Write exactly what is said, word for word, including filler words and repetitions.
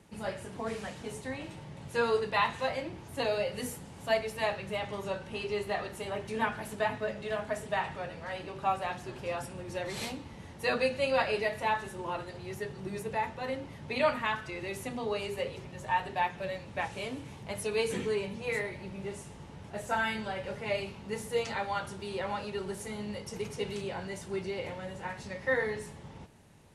like supporting like history. So the back button, so this slide used to have examples of pages that would say like, do not press the back button, do not press the back button, right? You'll cause absolute chaos and lose everything. So a big thing about Ajax apps is a lot of them use it, lose the back button, but you don't have to. There's simple ways that you can just add the back button back in. And so basically in here, you can just assign like, okay, this thing I want to be, I want you to listen to the activity on this widget, and when this action occurs,